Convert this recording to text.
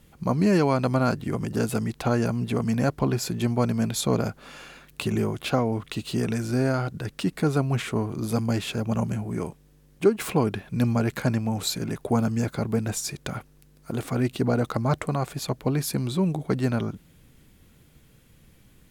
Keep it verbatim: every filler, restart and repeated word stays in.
Mamia ya waandamanaji wamejaza mitaa ya mji wa Minneapolis, jimboni Minnesota, kilio chao kikielezea dakika za mwisho za maisha ya mwanaume huyo. George Floyd ni Marekani mweusi aliyekuwa na miaka arobaini na sita. Alifariki baada ya kukamatwa na afisa wa polisi mzungu kwa jina